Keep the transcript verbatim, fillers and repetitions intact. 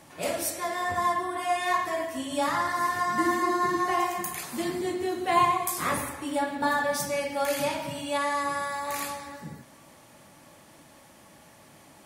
Euskara da gure aterkia, azpian babesteko irekia.